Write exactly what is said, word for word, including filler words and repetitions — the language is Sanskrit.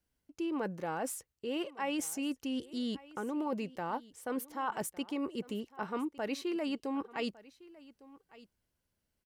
T Madras AICTE. अनुमोदिता संस्था अस्ति किम् इति अहं परिशीलयितुम् ऐ